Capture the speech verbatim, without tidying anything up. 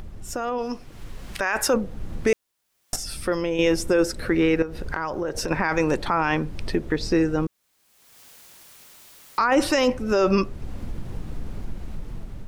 So that's a big for me, is those creative outlets and having the time to pursue them. I think the